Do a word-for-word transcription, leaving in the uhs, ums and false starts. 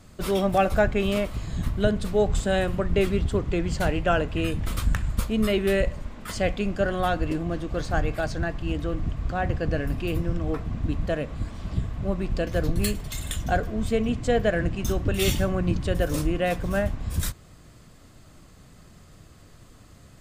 जो हम बालका के ये लंच बॉक्स हैं बड़े भी छोटे भी सारी डाल के इन नई वे सेटिंग करन लाग रही हूँ मैं। जो कर सारे कासना किए जो काट कर धरण के वो भीतर है वो भीतर धरूँगी और उसे नीचे धरण की जो प्लेट है वो नीचे धरूँगी रैक में।